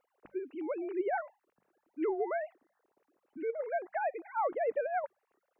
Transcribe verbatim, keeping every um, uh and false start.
ซื้อพิมพ์วันนี้หรือยังรู้ไหมหรือตรงนั้นกลายเป็นข่าวใหญ่ไปแล้ว